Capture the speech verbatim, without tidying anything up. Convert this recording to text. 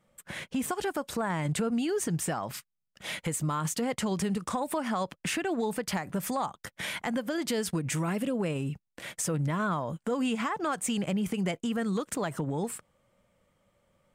he thought of a plan to amuse himself. His master had told him to call for help should a wolf attack the flock, and the villagers would drive it away. So now, though he had not seen anything that even looked like a wolf,